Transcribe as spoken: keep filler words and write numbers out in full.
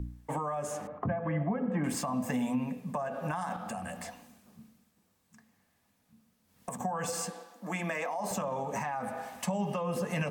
over us that we would do something but not done it. Of course, we may also have told those in